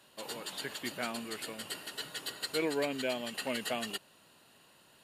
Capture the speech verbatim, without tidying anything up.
what, sixty pounds or so. It'll run down on twenty pounds.